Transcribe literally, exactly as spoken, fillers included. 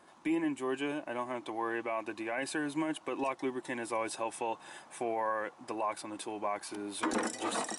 Being in Georgia, I don't have to worry about the de-icer as much, but lock lubricant is always helpful for the locks on the toolboxes or just